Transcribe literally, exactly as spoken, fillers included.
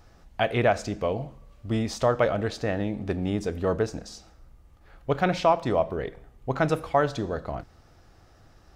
At A D A S Depot, we start by understanding the needs of your business. What kind of shop do you operate? What kinds of cars do you work on?